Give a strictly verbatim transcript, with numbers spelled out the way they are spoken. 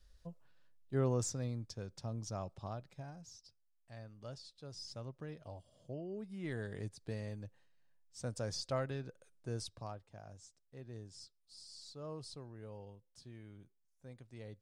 You're listening to Tongues Out Podcast, and let's just celebrate a whole year it's been since I started this podcast. It is so surreal to think of the idea